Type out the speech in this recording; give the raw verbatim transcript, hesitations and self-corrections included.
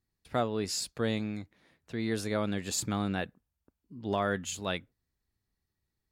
It's probably spring three years ago, and they're just smelling that large, like,